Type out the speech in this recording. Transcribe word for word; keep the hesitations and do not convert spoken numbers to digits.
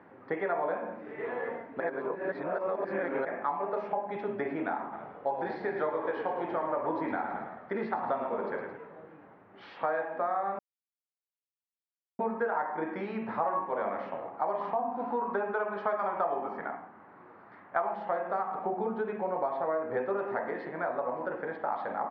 ঠিক না বলেন? আমরা তো সবকিছু দেখি না, অদৃশ্যের জগতে সবকিছু আমরা বুঝি না। তিনি সাবধান করেছেন শয়তান কুকুরদের আকৃতি ধারণ করে অনেক সময়, আবার সব কুকুরদের আপনি শয়তান আমি তা বলতেছি না। এবং শয়তান কুকুর যদি কোনো বাসা বাড়ির ভেতরে থাকে সেখানে আল্লাহর রহমতের ফেরেশতা আসে না।